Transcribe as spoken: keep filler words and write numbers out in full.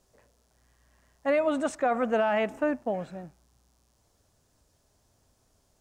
And it was discovered that I had food poisoning.